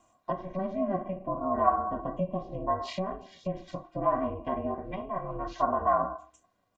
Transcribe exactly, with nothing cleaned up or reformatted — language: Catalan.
Església de tipus rural, de petites dimensions i estructurada interiorment en una sola nau.